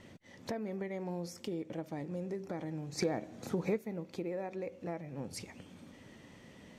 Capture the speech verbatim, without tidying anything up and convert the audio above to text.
También veremos que Rafael Méndez va a renunciar. Su jefe no quiere darle la renuncia.